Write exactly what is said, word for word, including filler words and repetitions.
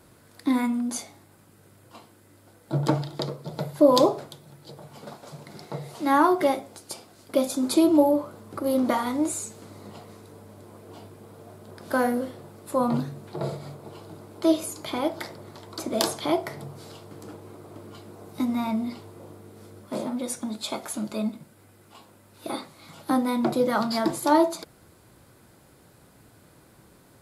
and four. Now get getting two more green bands. Go from this peg to this peg, and then wait, I'm just going to check something. Yeah, and then do that on the other side.